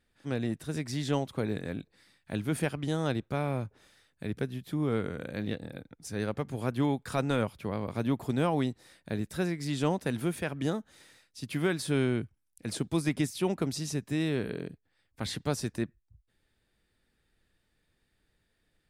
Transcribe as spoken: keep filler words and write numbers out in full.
Elle est très exigeante, quoi. Elle, elle, elle veut faire bien, elle est pas, elle est pas du tout. Euh, elle, ça ira pas pour Radio Crooner, tu vois. Radio Crooner, oui, elle est très exigeante, elle veut faire bien. Si tu veux, elle se, elle se pose des questions comme si c'était, enfin, euh, je sais pas, c'était.